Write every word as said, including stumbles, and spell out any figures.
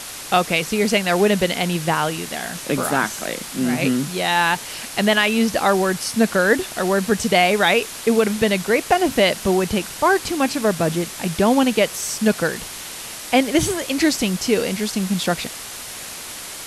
Okay, so you're saying there wouldn't have been any value there. Exactly. For us, right? Mm-hmm. Yeah. And then I used our word snookered, our word for today, right? It would have been a great benefit, but would take far too much of our budget. I don't want to get snookered. And this is interesting, too. Interesting construction.